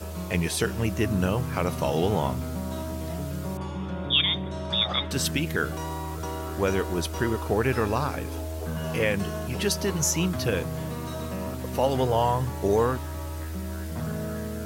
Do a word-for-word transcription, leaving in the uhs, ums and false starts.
and you certainly didn't know how to follow along. To speaker, whether it was pre-recorded or live, and you just didn't seem to follow along, or